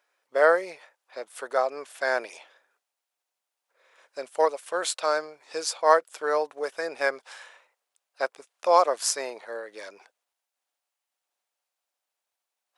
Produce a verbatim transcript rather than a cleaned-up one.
Barry had forgotten Fanny. And for the first time his heart thrilled within him at the thought of seeing her again.